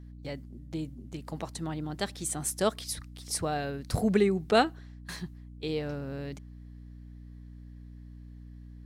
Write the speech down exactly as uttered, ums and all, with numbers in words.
il y a des, des comportements alimentaires qui s'instaurent, qu'ils, qu'ils soient troublés ou pas. Et euh,